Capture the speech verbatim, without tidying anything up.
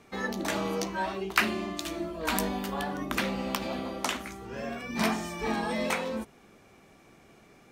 Nobody came to life one day. There must